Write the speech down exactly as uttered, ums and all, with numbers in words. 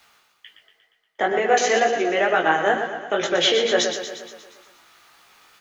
També va ser la primera vegada que els vaixells